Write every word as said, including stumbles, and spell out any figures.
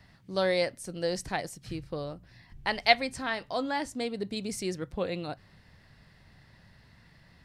laureates and those types of people. And every time, unless maybe the B B C is reporting on